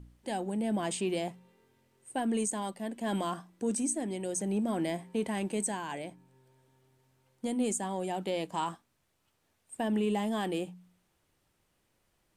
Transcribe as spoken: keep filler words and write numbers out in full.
တက်ဝင်းထဲမှာရှိတဲ့ family ဆောင်အခန်းတစ်ခန်းမှာပူကြီးစံမြင့်တို့ဇနီးမောင်နဲ့နေထိုင်ခဲ့ကြရတယ်ညနေဆောင်ကိုရောက်တဲ့အခါ family လိုင်းကနေ